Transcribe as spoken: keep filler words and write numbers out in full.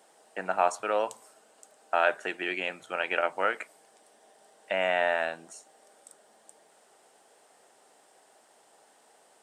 in the hospital. Uh, I play video games when I get off work. And